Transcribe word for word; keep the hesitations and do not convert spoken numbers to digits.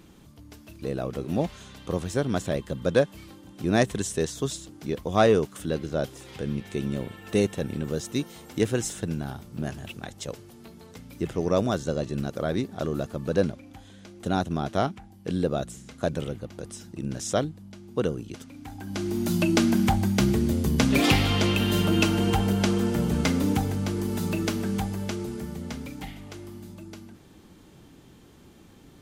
ሌላው ደግሞ ፕሮፌሰር መሳይ ከበደ ዩናይትድ ስቴትስ ውስጥ የኦሃዮ ክፍለ ግዛት በሚገኘው ዴይተን ዩኒቨርሲቲ የፍልስፍና መምህር ናቸው። የፕሮግራሙ አዘጋጅና አቅራቢ አሉላ ከበደ ነው። ትናንት ማታ እልባት ካደረገበት ይነሳል። ወደ ውይይቱ